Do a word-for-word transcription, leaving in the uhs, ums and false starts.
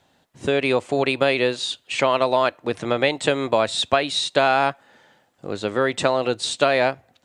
thirty or forty metres. Shine a Light with the Momentum by Space Star, who was a very talented stayer.